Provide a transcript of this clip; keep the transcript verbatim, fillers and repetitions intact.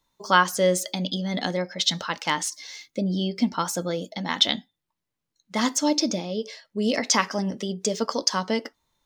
classes, and even other Christian podcasts than you can possibly imagine. That's why today we are tackling the difficult topic